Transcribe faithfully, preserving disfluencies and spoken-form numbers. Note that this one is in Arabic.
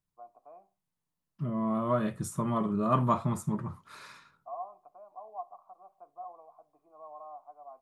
فانت فاهم. آه، رأيك السمر ده أربع خمس مرات؟ اه انت فاهم، اوعى تاخر نفسك بقى، ولو حد فينا بقى وراه حاجه بعد